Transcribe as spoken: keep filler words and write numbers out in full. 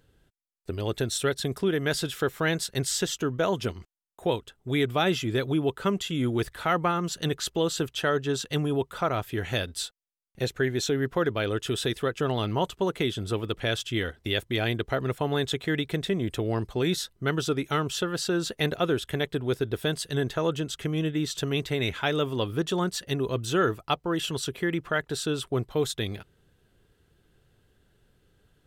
The militants' threats include a message for France and sister Belgium. Quote, "We advise you that we will come to you with car bombs and explosive charges, and we will cut off your heads." As previously reported by L'Artusse Threat Journal on multiple occasions over the past year, the F B I and Department of Homeland Security continue to warn police, members of the armed services, and others connected with the defense and intelligence communities to maintain a high level of vigilance and to observe operational security practices when posting.